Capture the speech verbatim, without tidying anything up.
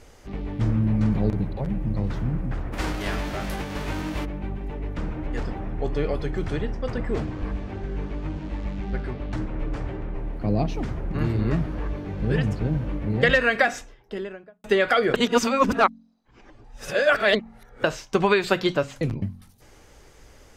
Auditor, gal žinoma? Jamba. O, to, o tokių turit, va tokių? Tokių. Kalašų? Mhm. Turit? Keli rankas! Keli rankas! Tai juokauju! Jūs vėl. Tas, tu buvai užsakytas.